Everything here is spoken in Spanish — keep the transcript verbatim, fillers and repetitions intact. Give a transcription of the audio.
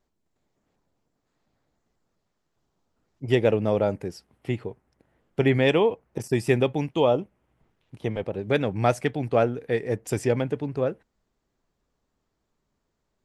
Llegar una hora antes, fijo. Primero, estoy siendo puntual, que me parece, bueno, más que puntual, eh, excesivamente puntual.